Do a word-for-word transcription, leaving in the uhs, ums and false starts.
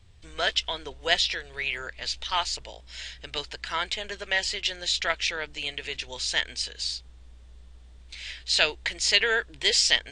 much on the Western reader as possible in both the content of the message and the structure of the individual sentences. So consider this sentence